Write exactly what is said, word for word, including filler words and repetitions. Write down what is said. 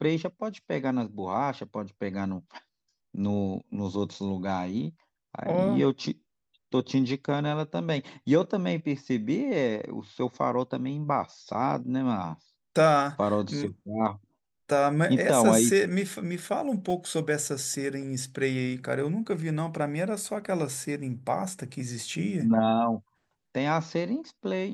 spray já pode pegar nas borrachas, pode pegar no, no- nos outros lugares aí. Aí Ó, eu te, tô te indicando ela também. E eu também percebi, é, o seu farol também embaçado, né, Márcio? tá. Farol do seu carro. Tá, mas Então, essa aí, cera, me, fa- me fala um pouco sobre essa cera em spray aí, cara. Eu nunca vi, não. Pra mim era só aquela cera em pasta que existia. não. Tem a cera em spray,